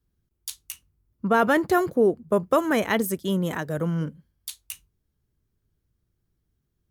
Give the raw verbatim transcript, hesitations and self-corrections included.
Baban Tanko babban mai arziki ne a garinmu.